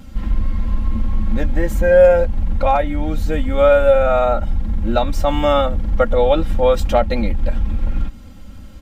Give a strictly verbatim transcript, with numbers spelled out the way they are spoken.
With this uh, car use your uh, lump sum uh, petrol for starting it.